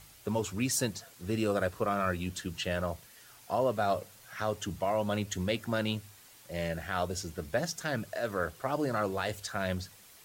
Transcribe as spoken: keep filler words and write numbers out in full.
the most recent video that I put on our YouTube channel, all about how to borrow money to make money and how this is the best time ever, probably in our lifetimes,